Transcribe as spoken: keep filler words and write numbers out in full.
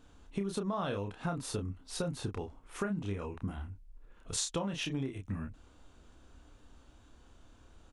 He was a mild, handsome, sensible, friendly old man, astonishingly ignorant.